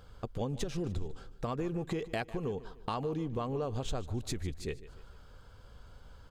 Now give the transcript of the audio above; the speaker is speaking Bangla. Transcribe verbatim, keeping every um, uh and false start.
পঞ্চাশোর্ধ্ব তাঁদের মুখে এখনও আমরি বাংলা ভাষা ঘুরছে ফিরছে।